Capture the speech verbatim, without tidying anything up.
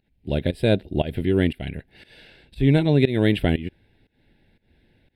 like I said, life of your rangefinder. So you're not only getting a rangefinder,